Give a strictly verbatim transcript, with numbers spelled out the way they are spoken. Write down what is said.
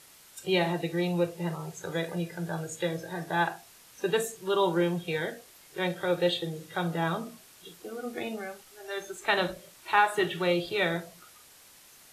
Yeah, it had the green wood paneling, so right when you come down the stairs, it had that. So this little room here, during Prohibition, you'd come down, just a little green room, and there's this kind of passageway here